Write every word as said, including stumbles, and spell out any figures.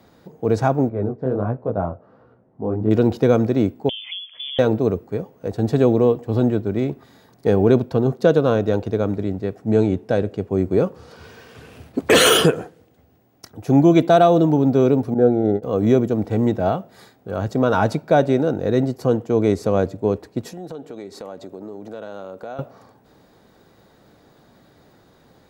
올해 사 분기에는 흑자 전환할 거다. 뭐 이제 이런 기대감들이 있고, 양도 그렇고요. 전체적으로 조선주들이 올해부터는 흑자 전환에 대한 기대감들이 이제 분명히 있다 이렇게 보이고요. 중국이 따라오는 부분들은 분명히 위협이 좀 됩니다. 하지만 아직까지는 엘엔지선 쪽에 있어가지고, 특히 추진선 쪽에 있어가지고는 우리나라가